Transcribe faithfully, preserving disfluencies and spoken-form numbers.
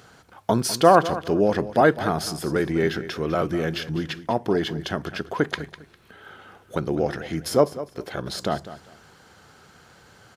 On startup, the water bypasses the radiator to allow the engine to reach operating temperature quickly. When the water heats up, the thermostat